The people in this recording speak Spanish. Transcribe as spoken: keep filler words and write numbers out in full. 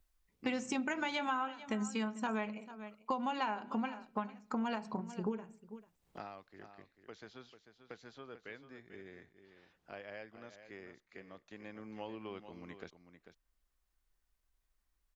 Pero siempre me ha llamado la atención saber eh, cómo la, cómo las pones, cómo las configuras. Ah, ok, ok. Pues eso es, pues eso depende. Eh, hay, hay algunas que, que no tienen un módulo de comunicación.